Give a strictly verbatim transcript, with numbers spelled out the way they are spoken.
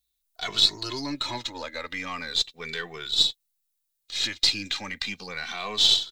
I was a little uncomfortable, I gotta be honest, when there was fifteen, twenty people in a house.